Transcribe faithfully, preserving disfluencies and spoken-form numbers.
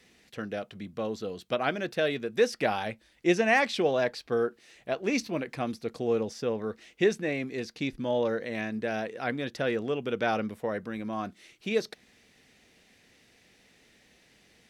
turned out to be bozos. But I'm going to tell you that this guy is an actual expert, at least when it comes to colloidal silver. His name is Keith Muller, and uh, I'm going to tell you a little bit about him before I bring him on. He is...